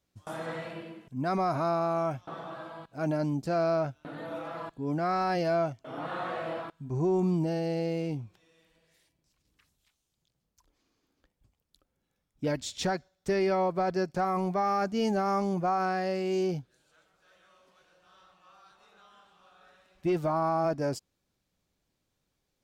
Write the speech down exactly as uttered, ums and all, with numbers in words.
नमः अनंत गुणाय भूम्ने यच्छक्तयो वदतां वादिनां वै विवादस्